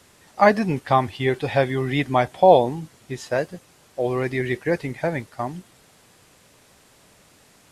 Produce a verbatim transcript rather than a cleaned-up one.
"I didn't come here to have you read my poem," he said, already regretting having come.